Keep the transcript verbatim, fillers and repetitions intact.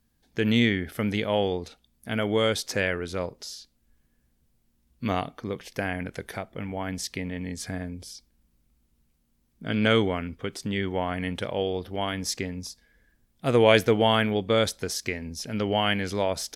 The new from the old, and a worse tear results. Mark looked down at the cup and wineskin in his hands. And no one puts new wine into old wineskins, otherwise the wine will burst the skins, and the wine is lost